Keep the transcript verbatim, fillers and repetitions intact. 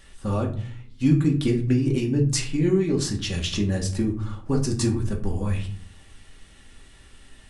Thought you could give me a material suggestion as to what to do with the boy.